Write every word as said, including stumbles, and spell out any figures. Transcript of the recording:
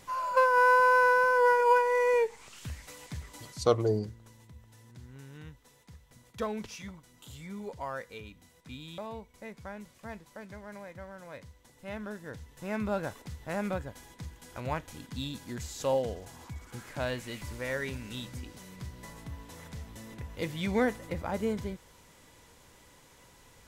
Sorry. Mm, don't you? You are a bee. Oh, hey, friend, friend, friend, don't run away, don't run away. Hamburger, hamburger, hamburger. I want to eat your soul because it's very meaty. If you weren't, if I didn't think.